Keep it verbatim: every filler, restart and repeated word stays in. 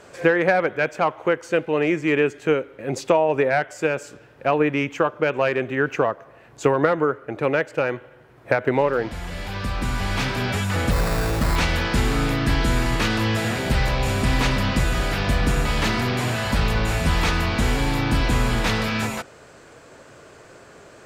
There you have it. That's how quick, simple, and easy it is to install the Access L E D truck bed light into your truck. So remember, until next time, happy motoring.